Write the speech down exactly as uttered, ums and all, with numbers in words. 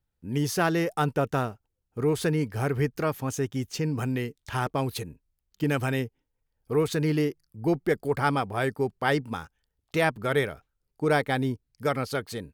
निसाले अन्ततः रोशनी घरभित्र फँसेकी छिन् भन्ने थाहा पाउँछिन् किनभने रोशनीले गोप्य कोठामा भएको पाइपमा ट्याप गरेर कुराकानी गर्न सक्छिन्।